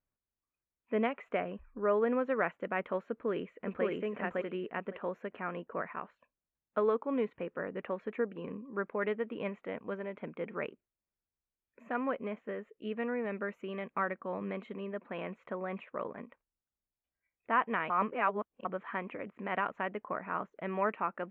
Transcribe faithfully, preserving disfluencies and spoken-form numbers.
The next day, Rowland was arrested by Tulsa police and placed in custody at the Tulsa County Courthouse. A local newspaper, the Tulsa Tribune, reported that the incident was an attempted rape. Some witnesses even remember seeing an article mentioning the plans to lynch Rowland. That night, a mob of hundreds met outside the courthouse and more talk of